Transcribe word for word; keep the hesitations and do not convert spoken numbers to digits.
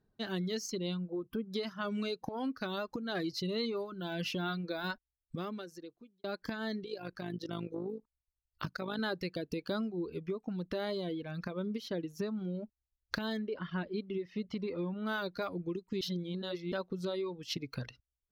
anyetsire ngu turye hamwe kwonka kunahikireyo nashanga bamazire kurya kandi akangira ngu akaba nateekateka ngu ebyokumutayayira nkaba mbisharizemu kandi aha Eid al-Fitr ey'omwaka ogurikwija nyine kuzayo bukiri kare.